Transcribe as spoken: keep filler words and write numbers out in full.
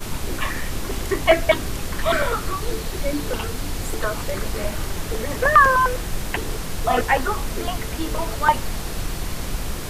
Stuff there. Like, I don't think people like